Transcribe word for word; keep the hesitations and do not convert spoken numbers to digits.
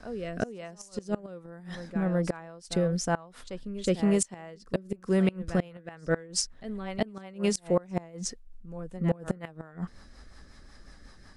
Oh yes, oh yes, 'tis all over, murmured Giles to himself, shaking his, shaking his head over the glooming plain of embers, and lining, and lining his forehead more than more ever. Than ever.